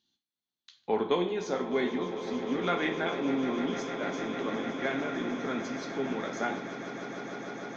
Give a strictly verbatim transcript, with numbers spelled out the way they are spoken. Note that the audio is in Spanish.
Ordóñez Argüello siguió la vena unionista centroamericana de un Francisco Morazán.